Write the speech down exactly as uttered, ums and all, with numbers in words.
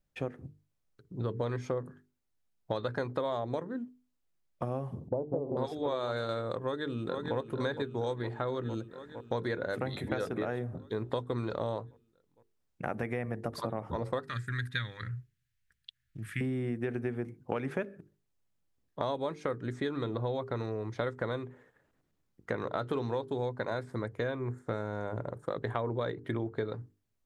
شر. ذا بانشر. هو ده كان تبع مارفل. اه. هو الراجل مراته ماتت وهو بيحاول، هو بي- فرانك بي- بي- كاسل، ايوه. بينتقم ل- اه لا ده جامد ده انا بصراحة. اتفرجت على الفيلم بتاعه يعني. وفي دير ديفل، هو ليه فيلم؟ اه بانشر ليه فيلم، اللي هو كانوا مش عارف كمان، كانوا قتلوا مراته وهو كان قاعد في مكان ف... فبيحاولوا بقى يقتلوه كده.